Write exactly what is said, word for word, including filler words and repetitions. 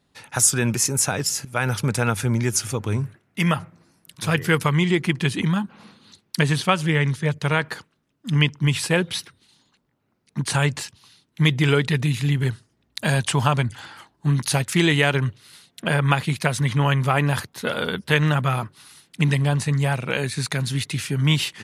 Hast du denn ein bisschen Zeit, Weihnachten mit deiner Familie zu verbringen? Immer. Zeit für Familie gibt es immer. Es ist fast wie ein Vertrag mit mich selbst, Zeit mit den Leuten, die ich liebe, äh, zu haben. Und seit vielen Jahren äh, mache ich das nicht nur in Weihnachten, aber in den ganzen Jahr. Es ist ganz wichtig für mich,